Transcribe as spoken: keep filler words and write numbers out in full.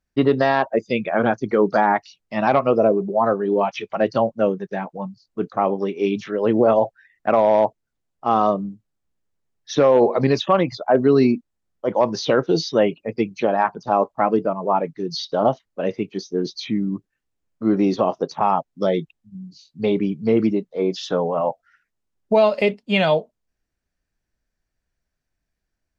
In that, I think I would have to go back, and I don't know that I would want to rewatch it, but I don't know that that one would probably age really well at all. Um, so I mean, it's funny because I really like on the surface, like I think Judd Apatow's probably done a lot of good stuff, but I think just those two movies off the top, like maybe maybe didn't age so well. Well, it, you know,